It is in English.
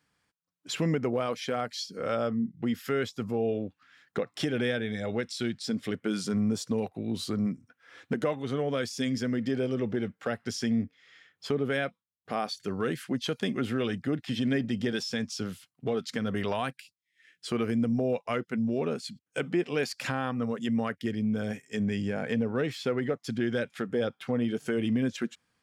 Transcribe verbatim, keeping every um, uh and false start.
Swim with the whale sharks. Um, we first of all got kitted out in our wetsuits and flippers and the snorkels and the goggles and all those things, and we did a little bit of practicing sort of out past the reef, which I think was really good because you need to get a sense of what it's going to be like sort of in the more open water. It's a bit less calm than what you might get in the in the uh, in the reef. So we got to do that for about twenty to thirty minutes, which